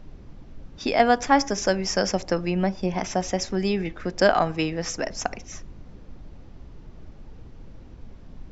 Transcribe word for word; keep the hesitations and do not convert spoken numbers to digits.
He advertised the services of the women he had successfully recruited on various websites.